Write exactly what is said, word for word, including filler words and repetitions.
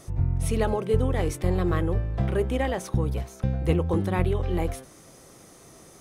Si la mordedura está en la mano, retira las joyas. De lo contrario, la ex